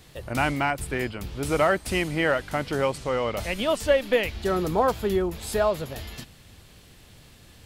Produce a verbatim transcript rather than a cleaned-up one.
And I'm Matt Stajan. Visit our team here at Country Hills Toyota. And you'll save big during the More For You sales event.